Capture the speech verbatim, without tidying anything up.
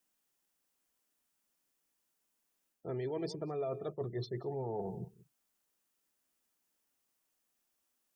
A mí igual me sienta mal la otra porque soy como,